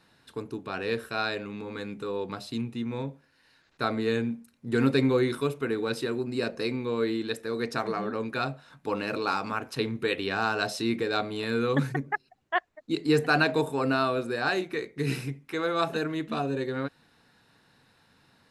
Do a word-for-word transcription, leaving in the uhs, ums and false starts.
con tu pareja en un momento más íntimo. También, yo no tengo hijos, pero igual si algún día tengo y les tengo que echar la Ujú. bronca, poner la marcha imperial así, que da miedo. Y, y están acojonados de, ay, ¿qué, qué, qué me va a hacer mi padre? ¿Qué me va